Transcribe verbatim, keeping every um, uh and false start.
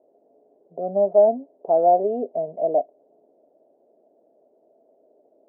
Donovan Paralee and Alek